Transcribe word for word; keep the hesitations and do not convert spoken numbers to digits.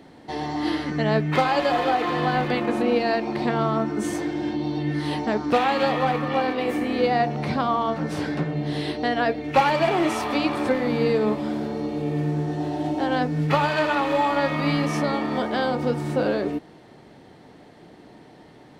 And I buy that like lemmings the end comes. I buy that like lemmings the end comes. And I buy that I speak for you. And I buy that I want to be some empathetic